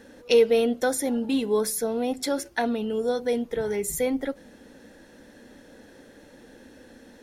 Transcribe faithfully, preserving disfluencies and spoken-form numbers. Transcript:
Eventos en vivo son hechos a menudo dentro del centro cultural.